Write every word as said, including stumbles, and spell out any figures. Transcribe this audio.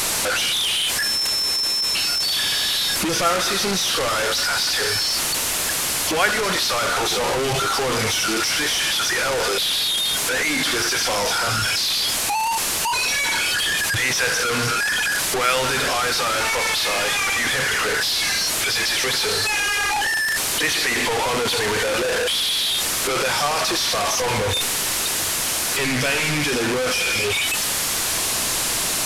The Pharisees and the scribes asked him, "Why do your disciples not walk according to the traditions of the elders, but eat with defiled hands?" He said to them, "Well did Isaiah prophesy of you hypocrites, as it is written, 'This people honours me with their lips, but their heart is far from me. In vain do they worship me,